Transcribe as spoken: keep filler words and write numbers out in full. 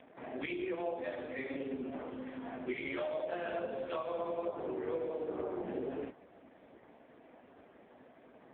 We all have pain, we all have sorrow.